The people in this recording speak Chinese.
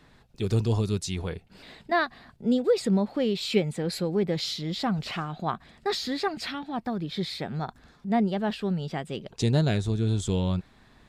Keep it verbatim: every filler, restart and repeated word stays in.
有很多合作机会。那你为什么会选择所谓的时尚插画？那时尚插画到底是什么？那你要不要说明一下这个？简单来说就是说，